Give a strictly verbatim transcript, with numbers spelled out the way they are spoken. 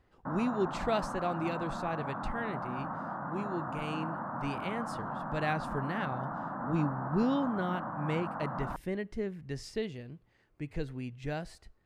we will trust that on the other side of eternity, we will gain the answers. But as for now, we will not make a definitive decision because we just